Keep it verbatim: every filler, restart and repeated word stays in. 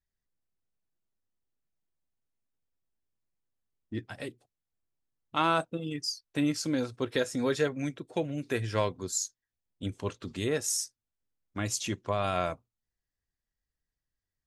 E- é- Ah, tem isso. Tem isso mesmo, porque assim, hoje é muito comum ter jogos em português, mas tipo, a